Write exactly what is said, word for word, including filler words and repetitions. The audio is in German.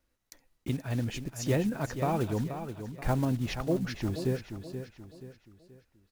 In einem speziellen Aquarium kann man die Stromstöße